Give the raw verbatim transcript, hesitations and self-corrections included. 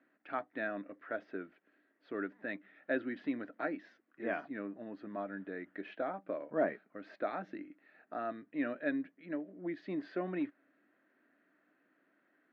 top-down, oppressive sort of thing, as we've seen with ICE. Is, yeah. you know, almost a modern-day Gestapo. Right. Or Stasi. Um, you know, and, you know, we've seen so many